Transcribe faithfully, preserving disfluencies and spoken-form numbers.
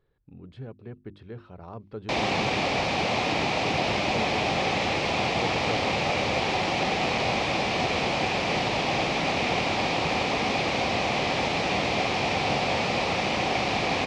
مجھے اپنے پچھلے خراب تجربے